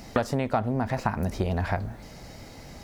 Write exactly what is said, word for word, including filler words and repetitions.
รัชนีกรเพิ่งมาแค่สามนาทีนะครับ